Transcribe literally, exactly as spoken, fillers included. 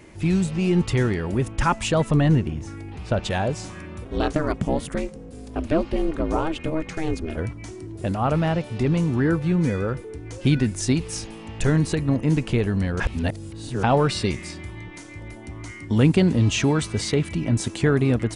Fuse the interior with top-shelf amenities, such as leather upholstery, a built-in garage door transmitter, an automatic dimming rear-view mirror, heated seats, turn signal indicator mirror, power seats. Lincoln ensures the safety and security of its